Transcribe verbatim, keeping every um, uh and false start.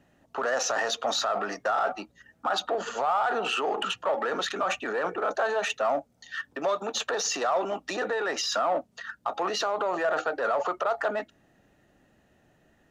por essa responsabilidade, mas por vários outros problemas que nós tivemos durante a gestão. De modo muito especial, no dia da eleição, a Polícia Rodoviária Federal foi praticamente